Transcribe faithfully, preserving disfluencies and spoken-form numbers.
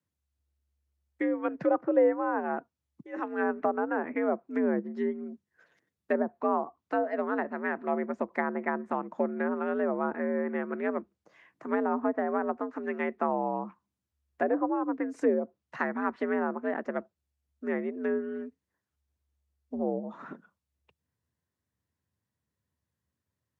คือมันทุลักทุเลมากอะที่ทำงานตอนนั้นน่ะคือแบบเหนื่อยจริงๆแต่แบบก็ก็ไอ้ตรงนั้นแหละทำให้แบบเรามีประสบการณ์ในการสอนคนเนาะเราก็เลยแบบว่าเออเนี่ยมันก็แบบทำให้เราเข้าใจว่าเราต้องทำยังไงต่อแต่ด้วยความว่ามันเป็นสื่อแบบถ่ายภาพใช่ไหมล่ะมันก็เลยอาจจะแบบเหนื่อยนิดนึงโอ้โห